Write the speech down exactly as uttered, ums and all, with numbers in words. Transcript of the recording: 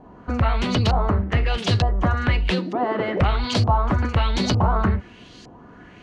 Bum bum, there goes the bed, I make you ready. Bum bum bum bum.